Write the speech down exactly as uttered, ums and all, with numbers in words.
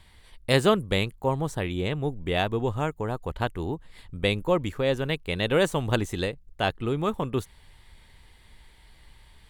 এজন বেংক কৰ্মচাৰীয়ে মোক বেয়া ব্যৱহাৰ কৰা কথাটো বেংকৰ বিষয়াজনে কেনেদৰে চম্ভালিছিলে তাক লৈ মই সন্তুষ্ট।